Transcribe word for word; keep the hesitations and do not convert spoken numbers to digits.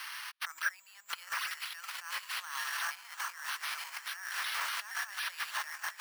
From premium gifts to show-stopping flash and irresistible desserts, Starbucks savings are